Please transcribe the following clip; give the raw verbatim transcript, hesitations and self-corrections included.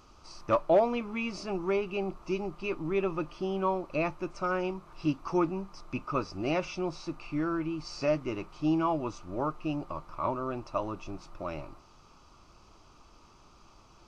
The only reason Reagan didn't get rid of Aquino at the time, he couldn't, because national security said that Aquino was working a counterintelligence plan.